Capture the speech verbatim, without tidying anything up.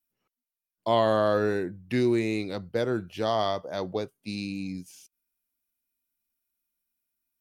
are doing a better job at what these